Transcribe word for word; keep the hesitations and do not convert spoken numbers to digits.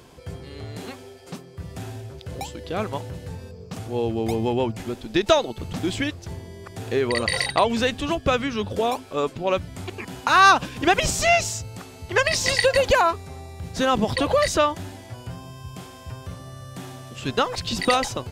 On se calme hein. Wow wow wow wow wow, tu vas te détendre toi tout de suite. Et voilà. Alors vous avez toujours pas vu je crois euh, pour la... Ah, il m'a mis six. Il m'a mis six de dégâts. C'est n'importe quoi ça. C'est dingue ce qui se passe.